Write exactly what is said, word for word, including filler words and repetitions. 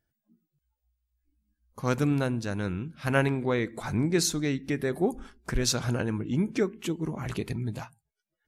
거듭난 자는 하나님과의 관계 속에 있게 되고 그래서 하나님을 인격적으로 알게 됩니다.